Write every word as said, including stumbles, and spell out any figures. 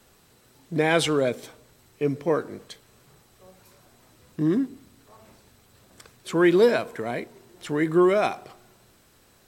Nazareth, important. Hmm? It's where he lived, right? It's where he grew up.